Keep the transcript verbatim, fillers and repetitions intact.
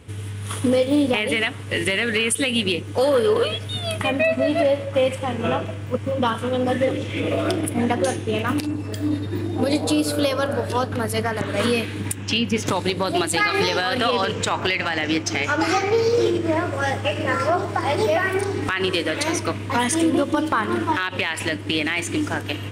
मेरी ज़रा रेस लगी हुई है। ओए ओए हम भी तेज खाएंगे ना, उतनी दांतों के अंदर जो ठंडक लगती है ना। मुझे चीज़ फ्लेवर बहुत मज़े का लग रहा है। ये चीज़ स्ट्रॉबेरी बहुत मज़े का फ्लेवर होता है और चॉकलेट वाला भी अच्छा है। पानी दे दो अच्छा उसको, आइसक्रीम के ऊपर पानी। हाँ प्यास लगती है ना आइसक्रीम खा के।